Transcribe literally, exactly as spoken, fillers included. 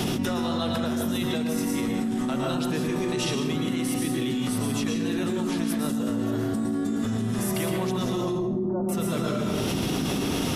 Дала нам красный такси. Однажды ты вытащил меня из петли, случайно вернувшись назад. С кем можно было ругаться так?